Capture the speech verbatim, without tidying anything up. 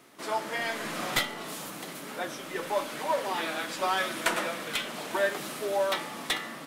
Tell Pam uh, that should be above your line next time, ready for